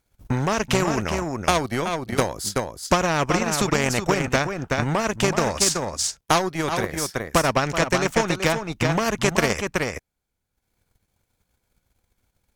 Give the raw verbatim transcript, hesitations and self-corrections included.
Marque uno. Audio dos. Para abrir su B N cuenta, marque dos. Audio tres. Para banca telefónica, marque tres.